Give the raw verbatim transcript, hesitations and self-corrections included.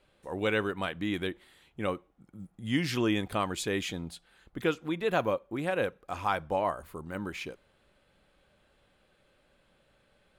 or whatever it might be. They, you know, usually in conversations, because we did have a we had a, a high bar for membership.